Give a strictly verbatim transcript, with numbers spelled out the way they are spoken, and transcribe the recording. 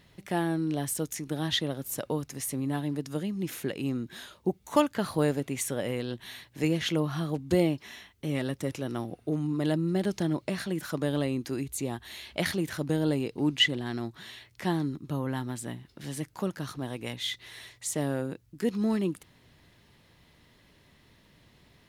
כאן לעשות סדרה של הרצאות וסמינרים ודברים נפלאים. הוא כל כך אוהב את ישראל, ויש לו הרבה אה, לתת לנו. הוא מלמד אותנו איך להתחבר לאינטואיציה, איך להתחבר לייעוד שלנו, כאן בעולם הזה, וזה כל כך מרגש. So, good morning.